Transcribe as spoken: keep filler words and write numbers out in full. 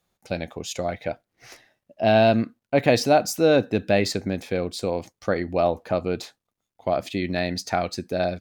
clinical striker. Um, okay, so that's the the base of midfield sort of pretty well covered. Quite a few names touted there.